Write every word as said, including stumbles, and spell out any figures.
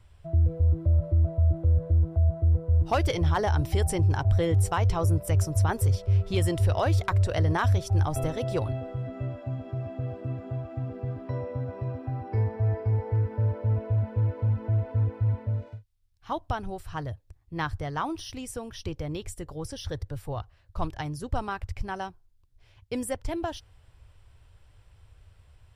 Heute in Halle am vierzehnten April zweitausendsechsundzwanzig. Hier sind für euch aktuelle Nachrichten aus der Region. Hauptbahnhof Halle. Nach der Lounge-Schließung steht der nächste große Schritt bevor. Kommt ein Supermarktknaller? Im September